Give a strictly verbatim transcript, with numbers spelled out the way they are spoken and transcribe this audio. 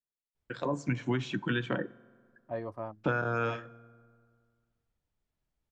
خلاص مش في وشي كل شويه. ايوه فاهم. ف